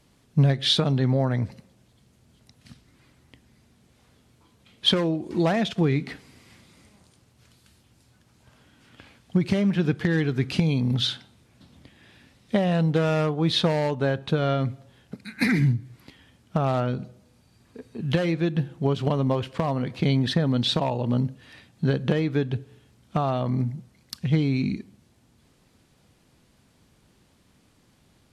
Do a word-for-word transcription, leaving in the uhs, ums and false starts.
next Sunday morning. So last week, we came to the period of the Kings, and uh, we saw that uh, uh, David was one of the most prominent kings, him and Solomon, that David, um, he